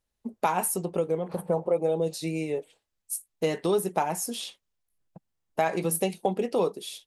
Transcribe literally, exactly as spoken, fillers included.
um passo do programa, porque é um programa de é, doze passos, tá? E você tem que cumprir todos.